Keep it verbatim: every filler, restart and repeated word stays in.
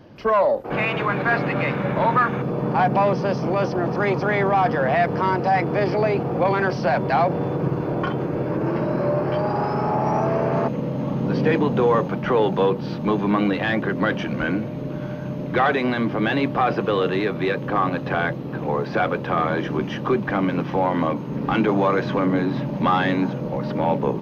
Patrol. Can you investigate? Over. High Post, this is listener three three, roger. Have contact visually. We'll intercept. Out. The stable door patrol boats move among the anchored merchantmen, guarding them from any possibility of Viet Cong attack or sabotage, which could come in the form of underwater swimmers, mines, or small boats.